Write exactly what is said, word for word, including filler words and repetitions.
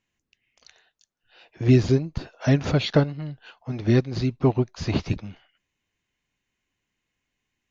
Wir sind einverstanden und werden sie berücksichtigen.